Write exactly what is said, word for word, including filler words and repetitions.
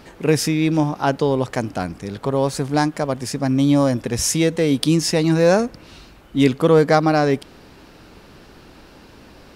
Recibimos a todos los cantantes. El coro Voces Blancas participan niños entre siete y quince años de edad y el coro de cámara de